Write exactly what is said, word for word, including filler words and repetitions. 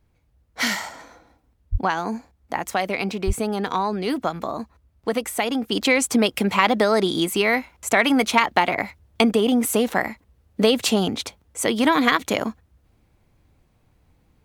Well, that's why they're introducing an all-new Bumble, with exciting features to make compatibility easier, starting the chat better, and dating safer. They've changed, so you don't have to.